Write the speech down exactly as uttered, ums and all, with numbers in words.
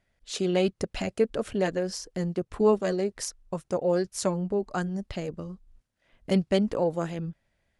She laid the packet of letters and the poor relics of the old songbook on the table, and bent over him.